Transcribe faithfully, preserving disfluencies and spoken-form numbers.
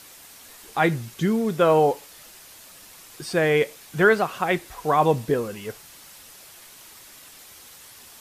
I do, though, say there is a high probability, if